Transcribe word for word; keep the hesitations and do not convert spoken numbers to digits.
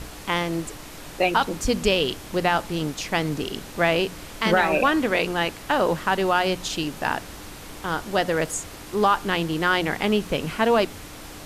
and Thank up you. to date without being trendy, right? And right. are wondering like, oh, how do I achieve that? Uh, whether it's lot ninety-nine or anything, how do I